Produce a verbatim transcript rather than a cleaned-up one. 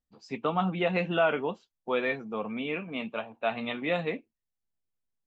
Si tomas viajes largos, puedes dormir mientras estás en el viaje